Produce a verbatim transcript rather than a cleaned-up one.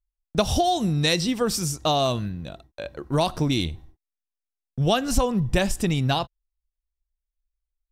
The whole Neji versus um Rock Lee. One's own destiny not